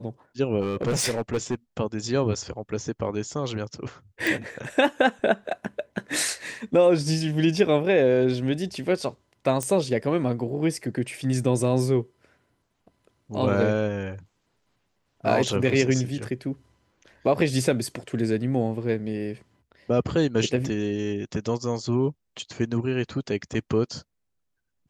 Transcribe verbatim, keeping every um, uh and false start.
Pardon. Dire, on va pas se faire remplacer par des I A, on va se faire remplacer par des singes bientôt. Non, je dis, je voulais dire en vrai, euh, je me dis, tu vois, genre, t'as un singe, il y a quand même un gros risque que tu finisses dans un zoo. En vrai. Ouais. À Non, être j'avoue, derrière ça une c'est dur. vitre et tout. Bon, après, je dis ça, mais c'est pour tous les animaux en vrai. Mais, Bah après, mais t'as imagine, vu? t'es t'es dans un zoo, tu te fais nourrir et tout, t'es avec tes potes.